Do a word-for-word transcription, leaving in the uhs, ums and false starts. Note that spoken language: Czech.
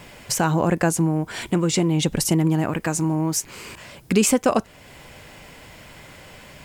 dosáhl orgazmu, nebo ženy, že prostě neměly orgasmus. Když se to od